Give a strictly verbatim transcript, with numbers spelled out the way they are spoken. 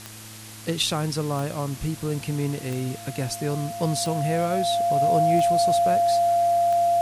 it shines a light on people in community, I guess the un- unsung heroes or the unusual suspects.